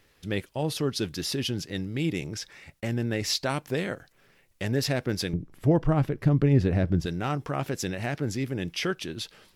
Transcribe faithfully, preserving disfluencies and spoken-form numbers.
make all sorts of decisions in meetings, and then they stop there. And this happens in for-profit companies, it happens in nonprofits, and it happens even in churches